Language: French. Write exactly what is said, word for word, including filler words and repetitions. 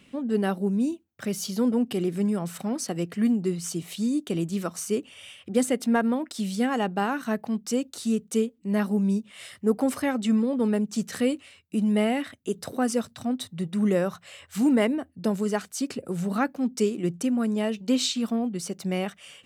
De Narumi, précisons donc qu'elle est venue en France avec l'une de ses filles, qu'elle est divorcée. Eh bien, cette maman qui vient à la barre raconter qui était Narumi. Nos confrères du Monde ont même titré « Une mère et trois heures trente de douleur ». Vous-même, dans vos articles, vous racontez le témoignage déchirant de cette mère